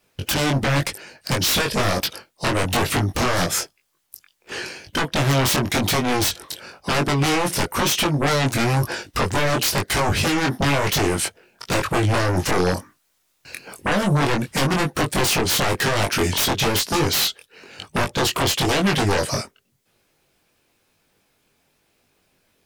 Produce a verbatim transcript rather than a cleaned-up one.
to turn back and set out on a different path. Doctor Harrison continues, I believe the Christian worldview provides the coherent narrative that we long for. Why would an eminent professor of psychiatry suggest this? What does Christianity offer?